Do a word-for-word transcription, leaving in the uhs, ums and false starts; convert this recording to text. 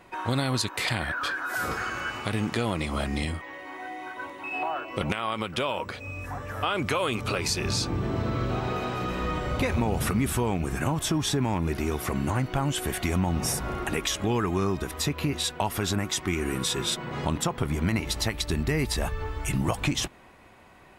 When I was a cat, I didn't go anywhere new. But now I'm a dog. I'm going places. Get more from your phone with an O two SIM-only deal from nine pounds fifty a month and explore a world of tickets, offers and experiences on top of your minutes, text and data in Rocket.